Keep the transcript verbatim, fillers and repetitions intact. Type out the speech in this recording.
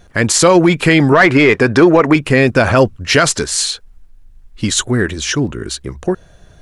And so we came right here to do what we can to help justice. He squared his shoulders. Important.